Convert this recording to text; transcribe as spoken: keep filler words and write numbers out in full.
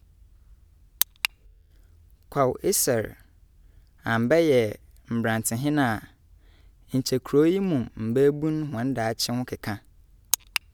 Kwaw Eser amba yɛ mbrantehen a nkyekuro yi mu mbabun hɔn daakye ho keka.